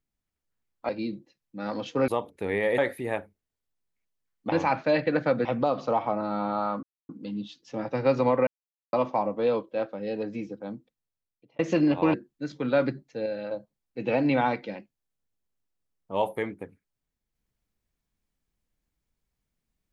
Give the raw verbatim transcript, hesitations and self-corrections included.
اكيد، ما مشهوره. بالظبط، هي ايه رايك فيها؟ الناس عارفاها كده فبتحبها بصراحه. انا يعني سمعتها كذا مره في عربيه وبتاع، فهي لذيذه فاهم. بتحس ان كل اه الناس كلها بت بتغني معاك يعني. اه فهمتك.